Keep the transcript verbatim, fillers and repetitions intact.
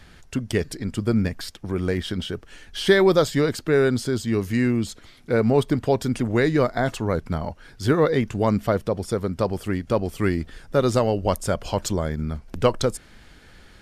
to get into the next relationship. Share with us your experiences, your views, uh, most importantly, where you're at right now. zero eight one five seven seven three three three three. That is our WhatsApp hotline. Doctor